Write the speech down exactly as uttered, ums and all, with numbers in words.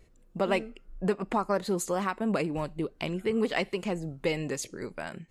But, like, mm. the apocalypse will still happen, but he won't do anything, which I think has been disproven.